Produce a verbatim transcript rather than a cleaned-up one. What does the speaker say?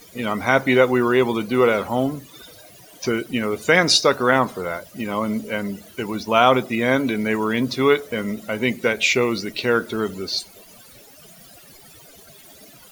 you know, I'm happy that we were able to do it at home. To, you know, the fans stuck around for that, you know, and, and it was loud at the end and they were into it. And I think that shows the character of this